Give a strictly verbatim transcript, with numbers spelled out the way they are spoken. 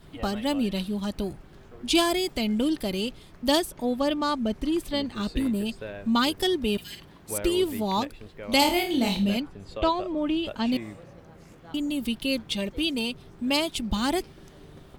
પર રમી રહ્યું હતું. જ્યારે તેંડુલકરે દસ ઓવરમાં બત્રીસ રન આપીને Michael બેવર, Steve વોગ, Darren Lehmann, Tom મૂડી અને ની વિકેટ ઝડપીને મેચ ભારત